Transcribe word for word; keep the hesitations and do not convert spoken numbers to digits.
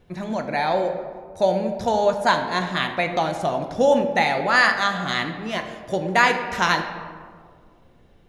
ทั้งหมดแล้วผมโทรสั่งอาหารไปตอนสองทุ่มแต่ว่าอาหารเนี่ยผมได้ทาน